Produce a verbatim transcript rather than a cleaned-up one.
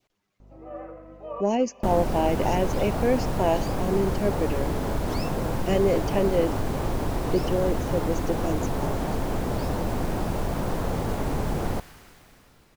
Wise qualified as a first-class on interpreter and attended the Joint Service Defense College.